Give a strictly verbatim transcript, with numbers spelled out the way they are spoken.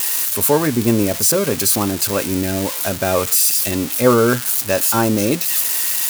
Before we begin the episode, I just wanted to let you know about an error that I made.